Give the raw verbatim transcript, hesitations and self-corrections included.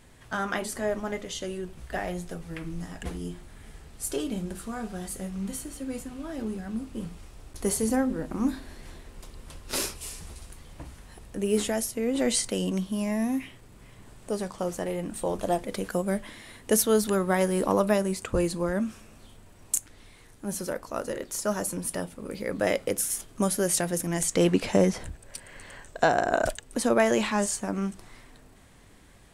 Um, I just got, wanted to show you guys the room that we stayed in, the four of us, and this is the reason why we are moving. This is our room. These dressers are staying here. Those are clothes that I didn't fold that I have to take over. This was where Riley, all of Riley's toys were. And this was our closet. It still has some stuff over here, but it's most of the stuff is gonna stay because uh, so Riley has some